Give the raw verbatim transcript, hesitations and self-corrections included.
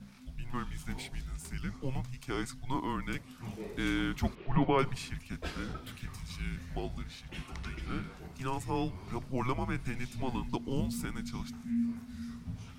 bilmiyorum izlemiş miydin Selim? Onun hikayesi buna örnek. Ee, çok global bir şirkette, tüketici malları şirketinde finansal raporlama ve denetim alanında on sene çalıştı.